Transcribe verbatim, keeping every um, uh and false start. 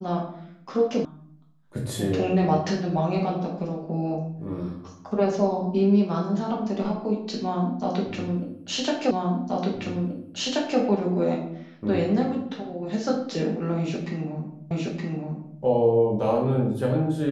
나 그렇게 뭐 그치. 동네 마트는 망해간다 그러고 음, 그래서 이미 많은 사람들이 하고 있지만 나도 음, 좀 음, 시작해 보려고 해. 너 음. 옛날부터 했었지? 온라인 쇼핑몰. 쇼핑몰. 어, 나는 이제 한지